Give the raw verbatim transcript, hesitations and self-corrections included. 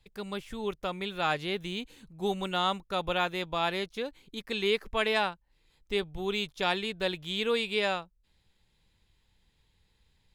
इक मश्हूर तमिल राजे दी गुमनाम कबरा दे बारे च इक लेख पढ़ेआ ते बुरी चाल्ली दलगीर होई गेआ।